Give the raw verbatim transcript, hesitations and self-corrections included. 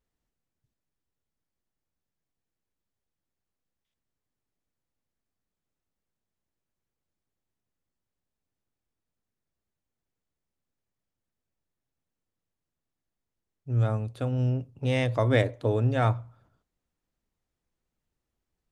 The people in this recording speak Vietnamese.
Vâng, trông nghe có vẻ tốn nhờ.